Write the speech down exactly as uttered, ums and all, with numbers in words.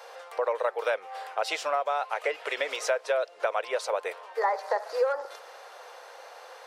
Però el recordem, així sonava aquell primer missatge de Maria Sabater. La estació